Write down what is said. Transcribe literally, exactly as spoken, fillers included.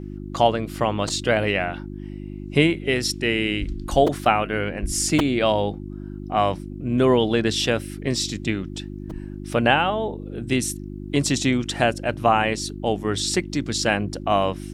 calling from Australia. He is the co-founder and C E O of Neural Leadership Institute. For now, this institute has advised over sixty percent of